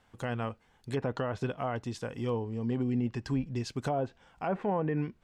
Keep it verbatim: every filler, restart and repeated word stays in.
kind of get across to the artist that, yo, you know, maybe we need to tweak this, because I found in